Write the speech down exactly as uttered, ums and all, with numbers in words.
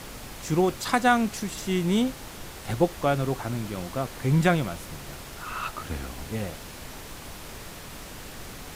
주로 차장 출신이 대법관으로 가는 경우가 굉장히 많습니다. 아, 그래요? 예.